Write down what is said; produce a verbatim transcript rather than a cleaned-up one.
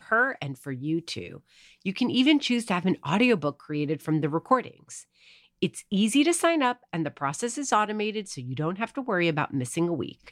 her and for you too. You can even choose to have an audiobook created from the recordings. It's easy to sign up and the process is automated, so you don't have to worry about missing a week.